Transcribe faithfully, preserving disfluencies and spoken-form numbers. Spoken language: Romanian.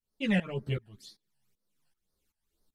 Cine erau pierduți?